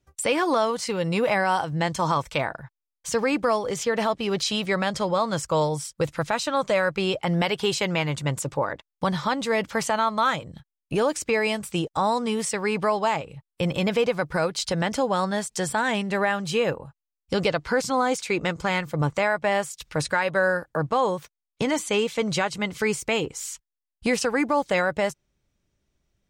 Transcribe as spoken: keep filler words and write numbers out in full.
Say hello to a new era of mental health care. Cerebral is here to help you achieve your mental wellness goals with professional therapy and medication management support. one hundred percent online. You'll experience the all-new Cerebral Way, an innovative approach to mental wellness designed around you. You'll get a personalized treatment plan from a therapist, prescriber, or both in a safe and judgment-free space. Your Cerebral therapist